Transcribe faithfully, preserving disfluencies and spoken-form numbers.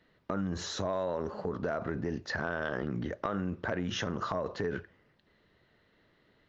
آن سال خورده ابر دلتنگ، آن پریشان خاطر